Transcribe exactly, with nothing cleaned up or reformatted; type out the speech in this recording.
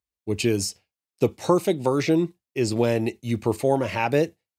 which is the perfect version is when you perform a habit